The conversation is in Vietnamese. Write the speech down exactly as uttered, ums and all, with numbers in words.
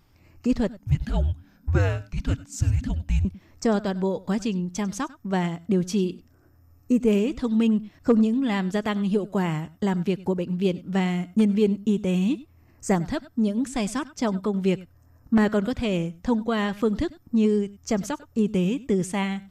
kỹ thuật viễn thông và kỹ thuật xử lý thông tin cho toàn bộ quá trình chăm sóc và điều trị. Y tế thông minh không những làm gia tăng hiệu quả làm việc của bệnh viện và nhân viên y tế, giảm thấp những sai sót trong công việc, mà còn có thể thông qua phương thức như chăm sóc y tế từ xa,